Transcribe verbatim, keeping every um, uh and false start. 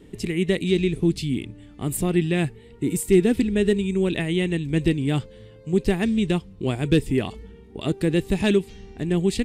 العدائية للحوثيين أنصار الله لاستهداف المدنيين والأعيان المدنية متعمدة وعبثية. وأكد التحالف أنه